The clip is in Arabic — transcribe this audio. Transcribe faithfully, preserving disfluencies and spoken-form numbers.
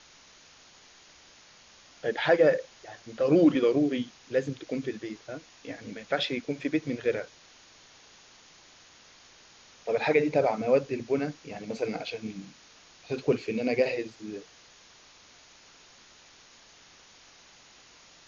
طيب حاجة يعني ضروري ضروري لازم تكون في البيت، ها يعني ما ينفعش يكون في بيت من غيرها. طب الحاجة دي تبع مواد البناء، يعني مثلا عشان تدخل في ان انا اجهز.